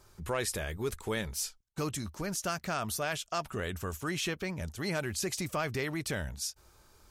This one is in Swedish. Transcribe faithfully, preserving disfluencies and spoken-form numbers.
Price tag with Quince. Go to quince dot com slash upgrade for free shipping and three sixty-five day returns.